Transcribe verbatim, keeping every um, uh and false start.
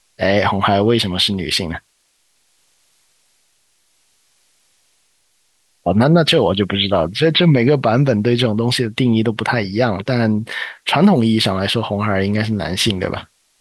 哎，红孩为什么是女性呢？哦，那那这我就不知道，这这每个版本对这种东西的定义都不太一样，但传统意义上来说，红孩儿应该是男性，对吧？